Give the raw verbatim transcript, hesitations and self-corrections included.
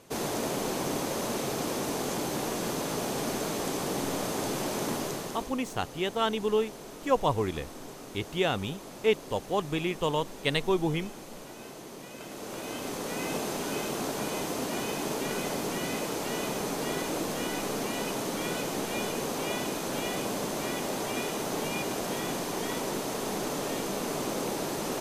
আপুনি ছাতি এটা আনিবলৈ কিয় পাহৰিলে? এতিয়া আমি এই তপত বেলিৰ তলত কেনেকৈ বহিম?